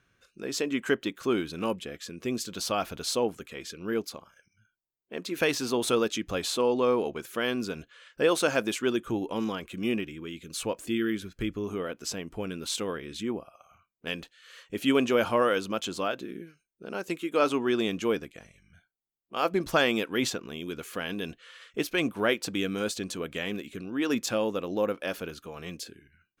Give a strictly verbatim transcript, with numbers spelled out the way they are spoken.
They send you cryptic clues and objects and things to decipher to solve the case in real time. Empty Faces also lets you play solo or with friends, and they also have this really cool online community where you can swap theories with people who are at the same point in the story as you are. And if you enjoy horror as much as I do, then I think you guys will really enjoy the game. I've been playing it recently with a friend, and it's been great to be immersed into a game that you can really tell that a lot of effort has gone into.